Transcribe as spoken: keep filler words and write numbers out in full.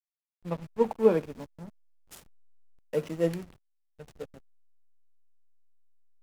Je marche beaucoup avec les enfants, avec les adultes.